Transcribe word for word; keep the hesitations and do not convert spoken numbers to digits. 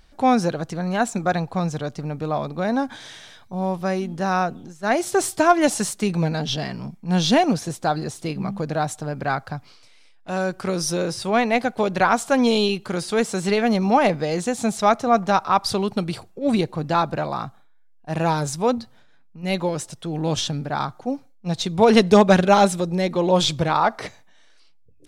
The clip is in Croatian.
konzervativan, ja sam barem konzervativno bila odgojena, ovaj, da zaista stavlja se stigma na ženu. Na ženu se stavlja stigma kod rastave braka. E, kroz svoje nekakvo odrastanje i kroz svoje sazrijevanje moje veze sam shvatila da apsolutno bih uvijek odabrala razvod nego ostati u lošem braku. Znači bolje dobar razvod nego loš brak.